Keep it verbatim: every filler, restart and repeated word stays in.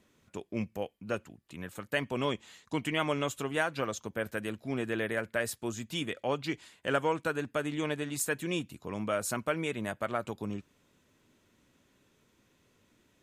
un po' da tutti. Nel frattempo noi continuiamo il nostro viaggio alla scoperta di alcune delle realtà espositive. Oggi è la volta del padiglione degli Stati Uniti. Colomba San Palmieri ne ha parlato con il